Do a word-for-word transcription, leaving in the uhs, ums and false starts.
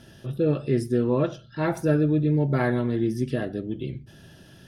ازدواج حرف زده بودیم و برنامه ریزی کرده بودیم.